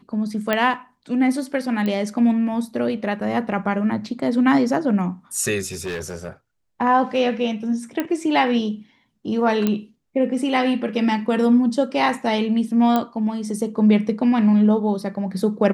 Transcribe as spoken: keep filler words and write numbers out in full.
como si fuera una de sus personalidades como un monstruo y trata de atrapar a una chica. ¿Es una de esas o no? Sí, sí, sí, es esa. Ah, ok, ok, entonces creo que sí la vi. Igual, creo que sí la vi porque me acuerdo mucho que hasta él mismo, como dice, se convierte como en un lobo, o sea, como que su cuerpo